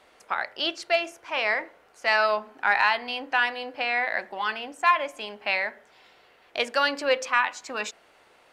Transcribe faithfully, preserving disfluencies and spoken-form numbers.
part. Each base pair, so our adenine thymine pair or guanine cytosine pair, is going to attach to a